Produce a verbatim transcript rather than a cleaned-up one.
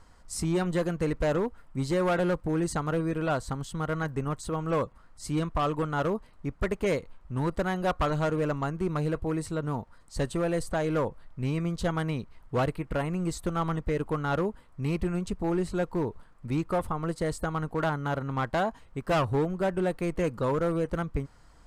CM Jagan తెలిపారు. విజయవాడలో police అమరవీరుల సంస్మరణ దినోత్సవంలో సీఎం పాల్గొన్నారు. ఇప్పటికే నూతనంగా పదహారు వేల మంది మహిళా పోలీసులను సచివాలయ స్థాయిలో నియమించామని, వారికి ట్రైనింగ్ ఇస్తున్నామని పేర్కొన్నారు. నేటి నుంచి పోలీసులకు వీక్ ఆఫ్ అమలు చేస్తామని కూడా అన్నారన్నమాట. ఇక హోంగార్డులకైతే గౌరవ వేతనం పెంచి